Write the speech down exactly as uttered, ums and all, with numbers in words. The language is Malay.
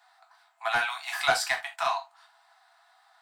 melalui Ikhlas Capital.